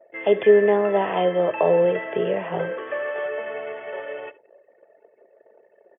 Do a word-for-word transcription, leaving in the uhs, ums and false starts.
I do know that I will always be your host.